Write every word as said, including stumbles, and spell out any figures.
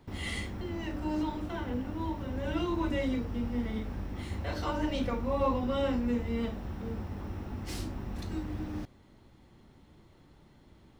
กูสงสารลูกแล้วลูกกูจะอยู่ยังไงแล้วเขาสนิทกับพ่อเขามากเลย